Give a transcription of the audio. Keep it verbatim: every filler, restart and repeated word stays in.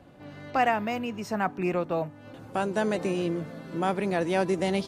παραμένει δυσαναπλήρωτο. Πάντα με τη μαύρη καρδιά ότι δεν έχει